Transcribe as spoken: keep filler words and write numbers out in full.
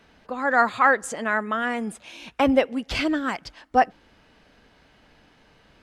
guard our hearts and our minds, and that we cannot but